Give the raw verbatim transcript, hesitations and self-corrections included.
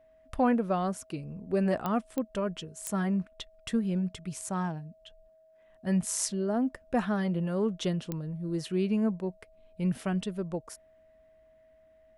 point of asking when the Artful Dodger signed to him to be silent, and slunk behind an old gentleman who was reading a book in front of a bookstore.